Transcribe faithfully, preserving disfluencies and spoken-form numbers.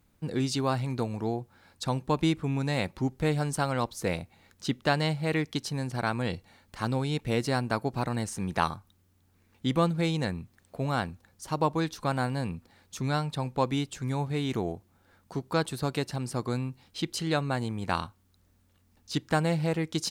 의지와 행동으로 정법이 부문의 부패 현상을 없애 집단에 해를 끼치는 사람을 단호히 배제한다고 발언했습니다. 이번 회의는 공안, 사법을 주관하는 중앙정법위 중요회의로 국가주석의 참석은 십칠 년 만입니다. 집단에 해를 끼치는